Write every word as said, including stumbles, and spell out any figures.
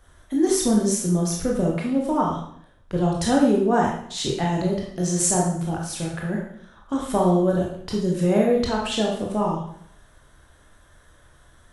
And this one is the most provoking of all. But I'll tell you what, she added, as a sudden thought struck her, I'll follow it up to the very top shelf of all.